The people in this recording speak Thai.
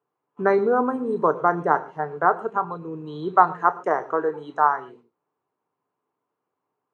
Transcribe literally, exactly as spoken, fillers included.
ในเมื่อไม่มีบทบัญญัติแห่งรัฐธรรมนูญนี้บังคับแก่กรณีใด